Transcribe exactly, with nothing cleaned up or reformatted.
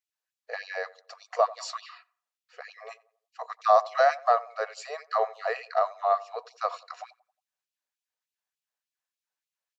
آآ كنت باطلع مسرح فاهمني، فكنت على طول قاعد مع المدرسين أو مع إيه، أو مع في أوضة الخ